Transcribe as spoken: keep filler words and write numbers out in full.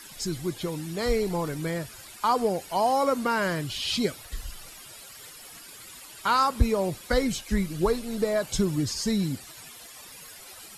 boxes with your name on it, man. I want all of mine shipped. I'll be on Faith Street waiting there to receive.